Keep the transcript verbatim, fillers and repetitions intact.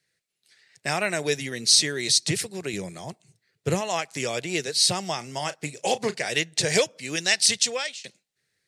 Now, I don't know whether you're in serious difficulty or not, but I like the idea that someone might be obligated to help you in that situation.